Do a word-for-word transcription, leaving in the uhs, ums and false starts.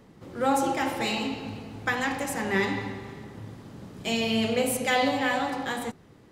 Rosy Café, pan artesanal, eh, mezcal legado